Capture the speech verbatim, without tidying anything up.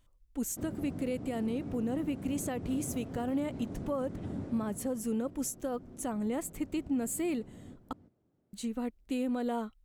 पुस्तक विक्रेत्याने पुनर्विक्रीसाठी स्वीकारण्याइतपत माझं जुनं पुस्तक चांगल्या स्थितीत नसेल, अशी वाटतेय मला.